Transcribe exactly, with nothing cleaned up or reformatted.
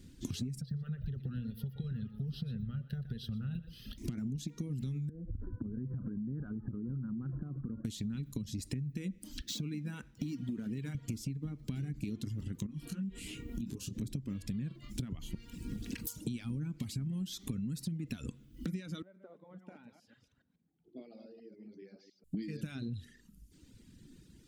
Y esta semana quiero poner el foco en el curso de marca personal para músicos, donde podréis aprender a desarrollar una marca profesional consistente, sólida y duradera que sirva para que otros os reconozcan y, por supuesto, para obtener trabajo. Y ahora pasamos con nuestro invitado. Buenos días, Alberto, ¿cómo estás? Hola, David, buenos días. Muy ¿Qué bien. tal?